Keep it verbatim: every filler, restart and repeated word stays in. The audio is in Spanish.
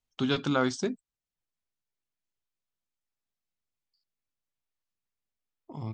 ¿Tú ya te la viste?